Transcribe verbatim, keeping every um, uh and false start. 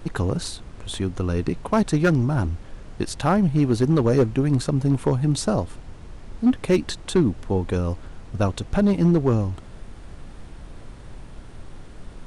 "Nicholas," pursued the lady, "quite a young man. It's time he was in the way of doing something for himself. And Kate too, poor girl, without a penny in the world."